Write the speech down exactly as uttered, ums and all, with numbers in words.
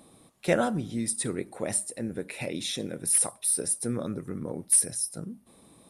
Can I be used to request invocation of a subsystem on the remote system?